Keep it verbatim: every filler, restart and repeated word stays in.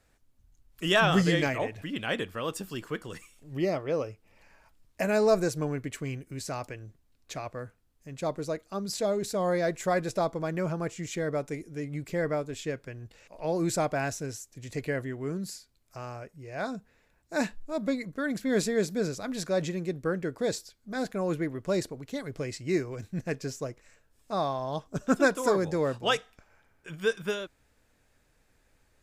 yeah, reunited. They, oh, reunited relatively quickly. Yeah, really. And I love this moment between Usopp and Chopper. And Chopper's like, I'm so sorry. I tried to stop him. I know how much you share about the, the you care about the ship. And all Usopp asks is, did you take care of your wounds? Uh, yeah. Eh, well, burning spear is serious business. I'm just glad you didn't get burned to a crisp. Mask can always be replaced, but we can't replace you. And that just like, aw, that's, that's so adorable. Like the the